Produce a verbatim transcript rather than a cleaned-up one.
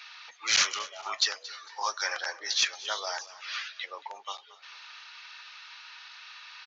w'ijuru ujya uhagarara bityo n'abantu ntibagomba